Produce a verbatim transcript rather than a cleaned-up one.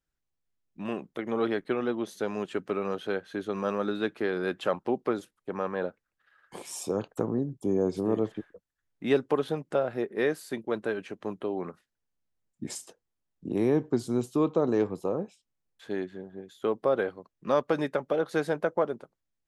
Mu- tecnología que a uno le guste mucho, pero no sé si son manuales de que de champú, pues qué mamera. Exactamente, a eso me Sí. refiero. Y el porcentaje es cincuenta y ocho punto uno. Listo. Bien, pues no estuvo tan lejos, ¿sabes? Sí, sí, sí, estuvo parejo. No, pues ni tan parejo, sesenta cuarenta.